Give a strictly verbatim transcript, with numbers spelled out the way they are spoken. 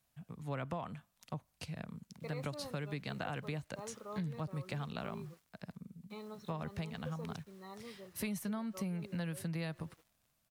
våra barn och eh, det brottsförebyggande arbetet. Mm. Och att mycket handlar om eh, var pengarna hamnar. Finns det någonting när du funderar på